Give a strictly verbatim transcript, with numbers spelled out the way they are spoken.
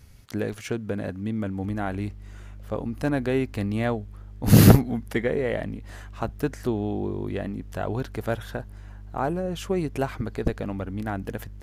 تلاقي في شويه بني ادمين ملمومين عليه. فقمت انا جاي كنياو قمت جايه يعني حطيت له يعني بتاع ورك فرخه على شويه لحمه كده كانوا مرمين عندنا في